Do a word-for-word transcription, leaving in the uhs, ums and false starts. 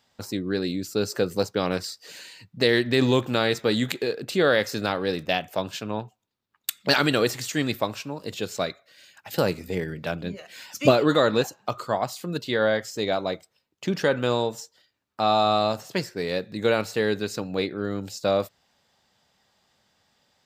honestly really useless because let's be honest, they they look nice, but you uh, T R X is not really that functional. I mean, no, it's extremely functional. It's just like I feel like very redundant. Yeah. But regardless, across from the T R X, they got like two treadmills. Uh, that's basically it. You go downstairs. There's some weight room stuff.